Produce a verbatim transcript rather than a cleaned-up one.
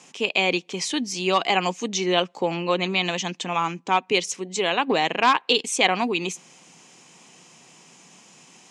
che Eric e suo zio erano fuggiti dal Congo nel millenovecentonovanta per sfuggire alla guerra e si erano quindi